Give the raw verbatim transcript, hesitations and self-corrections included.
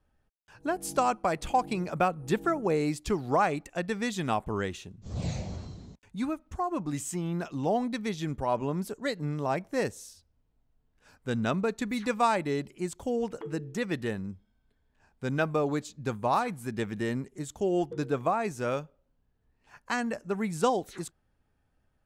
Let's start by talking about different ways to write a division operation. You have probably seen long division problems written like this. The number to be divided is called the dividend. The number which divides the dividend is called the divisor. And the result is